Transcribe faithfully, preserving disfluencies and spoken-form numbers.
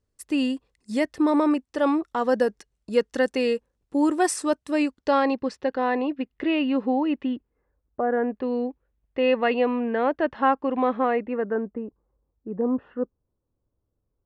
अस्ति यत् मम मित्रम् अवदत् यत्र ते पूर्वस्वत्वयुक्तानि पुस्तकानि विक्रेयुः इति, परन्तु ते वयं न तथा कुर्मः इति वदन्ति। इदं श्रुत्वा